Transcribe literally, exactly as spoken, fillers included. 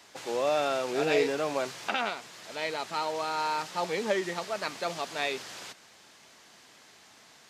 của Nguyễn Hy nữa đúng không anh? Ở đây là phao phao Nguyễn Hy thì không có nằm trong hộp này.